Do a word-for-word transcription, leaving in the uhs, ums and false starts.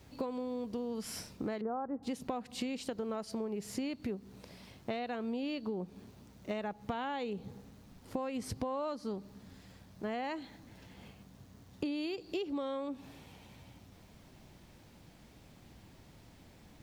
como um dos melhores desportistas do nosso município, era amigo, era pai, foi esposo, né? E irmão.